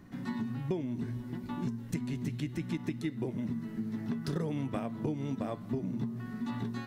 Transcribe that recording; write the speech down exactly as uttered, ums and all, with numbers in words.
boom, tiki tiki tiki tiki boom, tromba, bomba, boom.